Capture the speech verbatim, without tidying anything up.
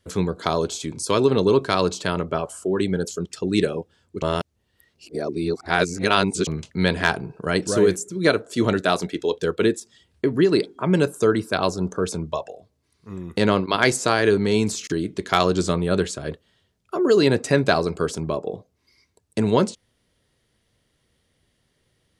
of whom are college students. So I live in a little college town about forty minutes from Toledo, which uh, yeah, has get on to Manhattan, right? right? So it's we got a few hundred thousand people up there, but it's it really I'm in a thirty thousand person bubble, mm. and on my side of Main Street, the college is on the other side. I'm really in a ten thousand person bubble, and once